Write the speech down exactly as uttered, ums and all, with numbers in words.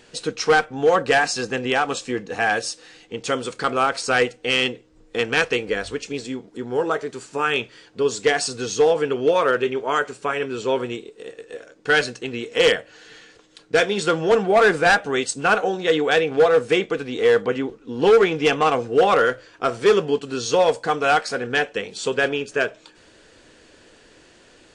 to trap more gases than the atmosphere has in terms of carbon dioxide and and methane gas, which means you, you're more likely to find those gases dissolve in the water than you are to find them dissolve in the, uh, present in the air. That means that when water evaporates, not only are you adding water vapor to the air, but you're lowering the amount of water available to dissolve carbon dioxide and methane. So that means that